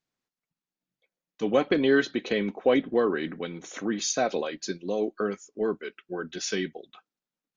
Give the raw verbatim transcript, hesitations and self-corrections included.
The weaponeers became quite worried when three satellites in low Earth orbit were disabled.